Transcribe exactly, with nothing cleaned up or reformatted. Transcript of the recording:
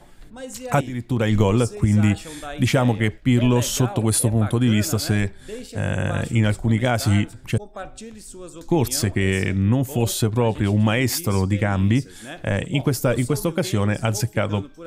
addirittura il gol, quindi diciamo che Pirlo sotto questo punto di vista, se eh, in alcuni casi c'è corse che non fosse proprio un maestro di cambi, eh, in questa in questa occasione ha azzeccato